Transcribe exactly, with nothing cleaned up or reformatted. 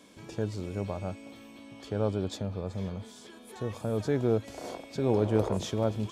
贴纸就把它贴到这个铅盒上面了。就还有这个，这个我觉得很奇怪，